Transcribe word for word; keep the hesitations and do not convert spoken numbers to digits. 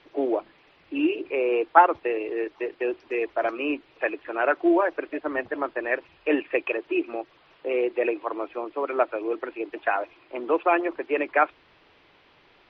Cuba. Y eh, parte de, de, de, de, para mí, seleccionar a Cuba es precisamente mantener el secretismo eh, de la información sobre la salud del presidente Chávez. En dos años que tiene Castro,